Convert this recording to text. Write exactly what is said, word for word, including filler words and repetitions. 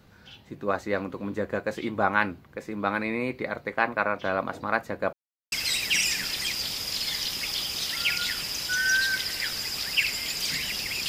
situasi yang untuk menjaga keseimbangan. Keseimbangan ini diartikan karena dalam asmara jaga